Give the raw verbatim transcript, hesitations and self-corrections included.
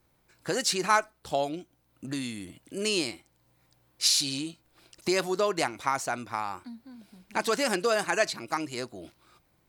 可是其他铜、铝、镍、锡跌幅都两趴三趴。那昨天很多人还在抢钢铁股，